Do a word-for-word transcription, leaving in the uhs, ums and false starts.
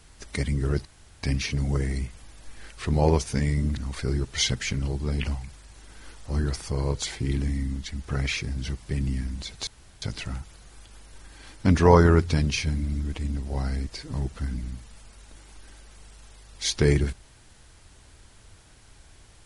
getting your attention away from all the things, you know, fill your perception all day long. All your thoughts, feelings, impressions, opinions, et cetera. And draw your attention within the wide, open state of